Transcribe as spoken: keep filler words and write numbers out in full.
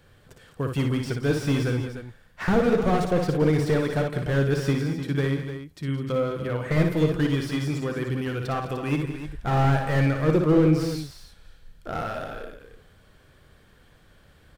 for a few weeks of this season. How do the prospects of winning a Stanley Cup compare this season to they to the you know handful of previous seasons where they've been near the top of the league? Uh, and are the Bruins uh,